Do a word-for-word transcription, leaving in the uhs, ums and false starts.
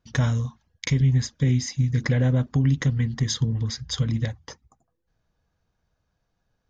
Kevin Spacey declaraba públicamente su homosexualidad.